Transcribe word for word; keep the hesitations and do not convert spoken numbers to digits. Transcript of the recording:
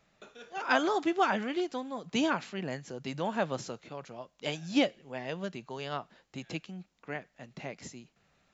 A lot of people I really don't know. They are freelancer. They don't have a secure job, and yet wherever they going out, they taking Grab and taxi.